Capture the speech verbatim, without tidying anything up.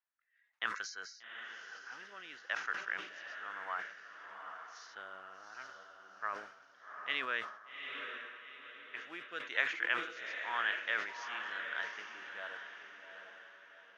Emphasis. I always want to use effort for emphasis. I don't know why. It's, uh, I don't know. Problem. Anyway, if we put the extra emphasis on it every season, I think we've got it.